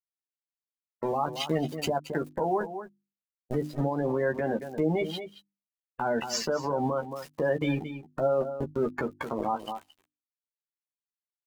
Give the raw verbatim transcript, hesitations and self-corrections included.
Colossians chapter four. This morning we are going to finish our several month study of the book of Colossians.